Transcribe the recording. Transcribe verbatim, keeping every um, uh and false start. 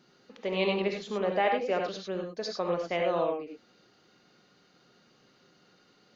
Obtenien ingressos monetaris i altres productes com la seda o el vi.